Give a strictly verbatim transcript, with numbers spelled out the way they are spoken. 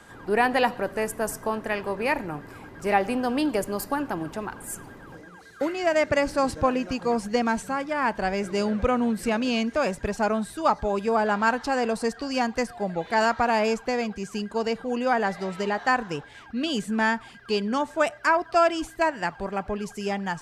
durante las protestas contra el gobierno. Geraldine Domínguez nos cuenta mucho más. Unidad de Presos Políticos de Masaya, a través de un pronunciamiento, expresaron su apoyo a la marcha de los estudiantes convocada para este veinticinco de julio a las dos de la tarde, misma que no fue autorizada por la Policía Nacional.